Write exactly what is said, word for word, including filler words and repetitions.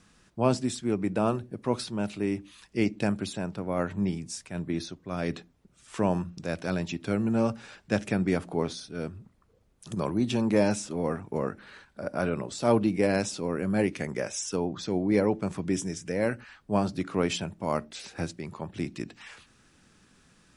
Once this will be done, approximately eight to ten percent of our needs can be supplied from that L N G terminal. That can be, of course, uh, Norwegian gas or, or uh, I don't know, Saudi gas or American gas. So, so we are open for business there once the Croatian part has been completed.